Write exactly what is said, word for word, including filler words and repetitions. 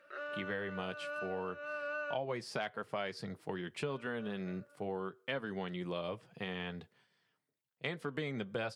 Thank you very much for always sacrificing for your children and for everyone you love, and and for being the best